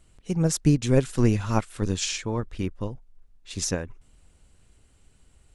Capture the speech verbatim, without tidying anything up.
"It must be dreadfully hot for the shore people," she said.